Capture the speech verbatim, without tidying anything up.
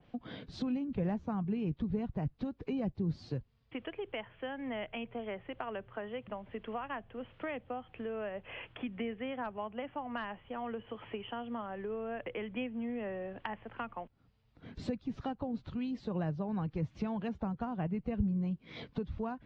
souligne que l'Assemblée est ouverte à toutes et à tous. C'est toutes les personnes intéressées par le projet, donc c'est ouvert à tous, peu importe là, euh, qui désirent avoir de l'information là, sur ces changements-là, est le bienvenu euh, à cette rencontre. Ce qui sera construit sur la zone en question reste encore à déterminer. Toutefois,